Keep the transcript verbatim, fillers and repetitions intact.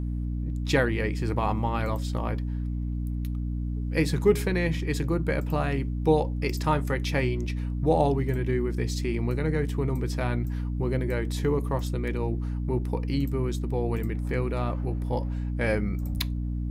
Jerry Yates is about a mile offside. It's a good finish, it's a good bit of play, but it's time for a change. What are we going to do with this team? We're going to go to a number ten, we're going to go two across the middle, we'll put Ebu as the ball winning midfielder, we'll put um,